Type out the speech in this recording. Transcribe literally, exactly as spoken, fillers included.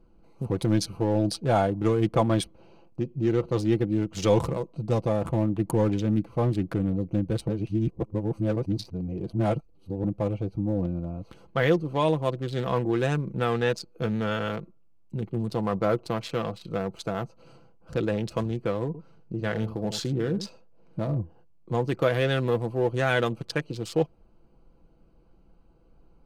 Voor tenminste voor ons. Ja, ik bedoel, ik kan mijn... Die, die rugtas die ik heb, die is zo groot dat daar gewoon recorders en microfoons in kunnen. Dat neemt best wel eens hier of net wat iets erin is. Maar ja, dat is gewoon een paracetamol inderdaad. Maar heel toevallig had ik dus in Angoulême nou net een, uh, ik noem het dan maar buiktasje als het daarop staat, geleend van Nico. Die daarin gerosseerd. Oh. Want ik herinner me van vorig jaar, dan vertrek je zo soft.